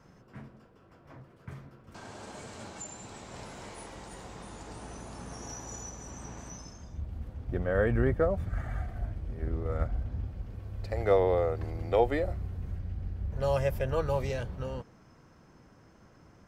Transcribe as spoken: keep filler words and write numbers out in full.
You married, Rico? You uh, tengo uh, novia? No, jefe, no novia, no.